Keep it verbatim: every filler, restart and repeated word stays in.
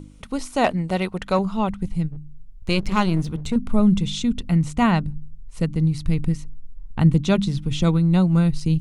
It was certain that it would go hard with him. The Italians were too prone to shoot and stab, said the newspapers, and the judges were showing no mercy.